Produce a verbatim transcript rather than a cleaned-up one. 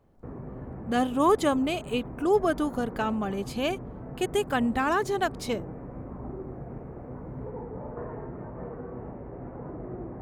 દરરોજ અમને એટલું બધું ઘરકામ મળે છે કે તે કંટાળાજનક છે.